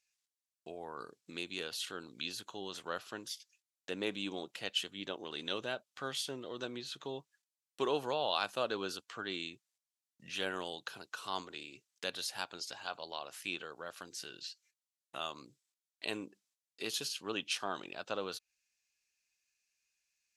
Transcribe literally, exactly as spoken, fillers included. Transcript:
or maybe a certain musical is referenced, then maybe you won't catch if you don't really know that person or that musical. But overall, I thought it was a pretty general kind of comedy that just happens to have a lot of theater references. Um, and it's just really charming. I thought it was